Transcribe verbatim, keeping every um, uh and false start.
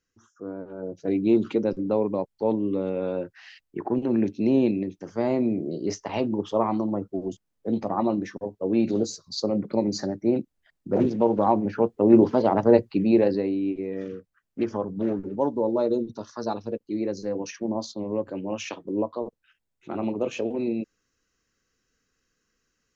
في فريقين كده دوري الابطال، آه، يكونوا الاثنين انت فاهم يستحقوا بصراحه ان هم يفوزوا. انتر عمل مشوار طويل ولسه خسران البطوله من سنتين. باريس برضه عمل مشوار طويل وفاز على فرق كبيره زي آه، ليفربول. وبرضه والله الانتر فاز على فرق كبيره زي برشلونه اصلا اللي هو كان مرشح باللقب. فانا ما اقدرش اقول